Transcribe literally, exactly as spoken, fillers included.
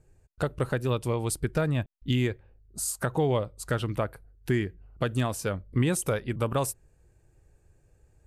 Как проходило твое воспитание и с какого, скажем так, ты поднялся места и добрался?